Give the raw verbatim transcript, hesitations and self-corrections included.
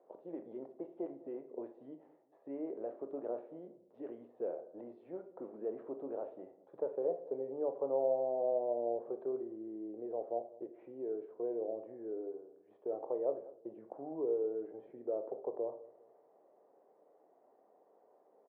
sportive. Et puis il y a une spécialité aussi, c'est la photographie d'iris, les yeux que vous allez photographier. Tout à fait, ça m'est venu en prenant en photo les, mes enfants, et puis euh, je trouvais le rendu euh, juste incroyable, et du coup euh, je me suis dit bah pourquoi pas.